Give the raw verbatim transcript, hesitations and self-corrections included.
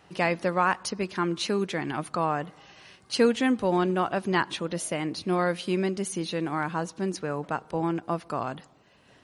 gave the right to become children of God, children born not of natural descent, nor of human decision or a husband's will, but born of God.